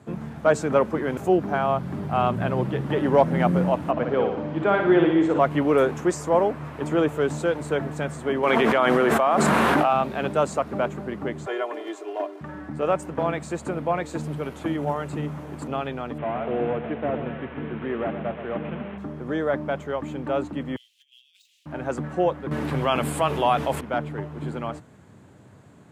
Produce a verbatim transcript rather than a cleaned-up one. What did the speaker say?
Basically, that'll put you in full power um, and it will get, get you rocking up a, up a hill. You don't really use it like you would a twist throttle. It's really for certain circumstances where you want to get going really fast, um, and it does suck the battery pretty quick, so you don't want to use it a lot. So that's the Bionix system. The Bionix system's got a two-year warranty. It's nineteen ninety-five or two thousand fifty the rear rack battery option. The rear rack battery option does give you, and it has a port that can run a front light off your battery, which is a nice